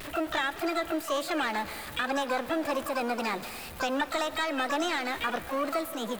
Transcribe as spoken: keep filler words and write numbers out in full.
പ്രാർത്ഥനകൾക്കും ശേഷമാണ് അവനെ ഗർഭം ധരിച്ചതെന്നതിനാൽ പെൺമക്കളെക്കാൾ മകനെയാണ് അവർ കൂടുതൽ സ്നേഹിച്ചത്.